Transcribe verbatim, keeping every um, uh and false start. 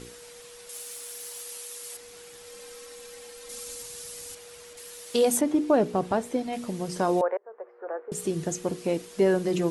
Y este tipo de papas tiene como sabores o texturas distintas porque de donde yo